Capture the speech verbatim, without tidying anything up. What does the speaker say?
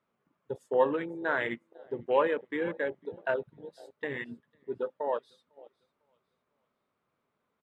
The following night, the boy appeared at the alchemist's tent with a horse.